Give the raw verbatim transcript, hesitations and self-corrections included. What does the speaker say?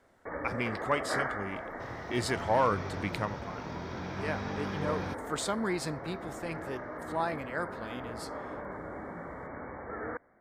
I mean, quite simply, is it hard to become a pilot? Yeah, it, you know, for some reason, people think that flying an airplane is